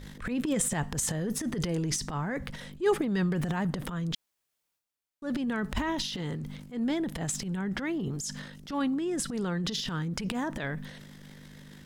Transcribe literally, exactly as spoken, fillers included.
previous episodes of the Daily Spark, you'll remember that I've defined living our passion and manifesting our dreams. Join me as we learn to shine together.